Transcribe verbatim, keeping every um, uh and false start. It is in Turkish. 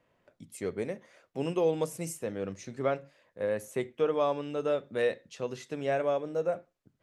itiyor beni. Bunun da olmasını istemiyorum. Çünkü ben e, sektör bağımında da ve çalıştığım yer bağımında da